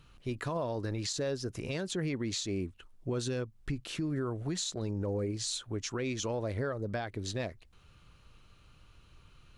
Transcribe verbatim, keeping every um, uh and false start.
He called, and he says that the answer he received was a peculiar whistling noise which raised all the hair on the back of his neck.